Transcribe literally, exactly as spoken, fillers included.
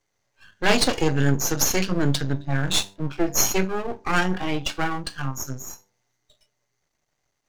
Later evidence of settlement in the parish includes several Iron Age roundhouses.